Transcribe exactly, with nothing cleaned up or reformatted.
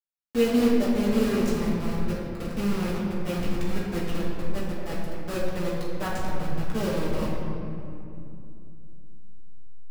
Creating the daily routine with continuing making temperature specified to work in its